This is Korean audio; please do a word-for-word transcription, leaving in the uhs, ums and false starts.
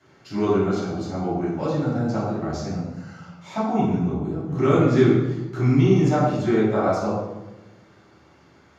줄어들면서 자동차 사고율이 꺼지는 현상들이 발생하고 있는 거고요. 그런 이제 금리 인상 기조에 따라서